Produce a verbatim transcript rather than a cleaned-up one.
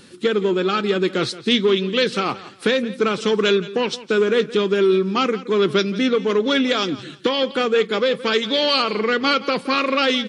izquierdo del área de castigo inglesa, centra sobre el poste derecho del marco defendido por William, toca de cabeza y Goa, remata Farray.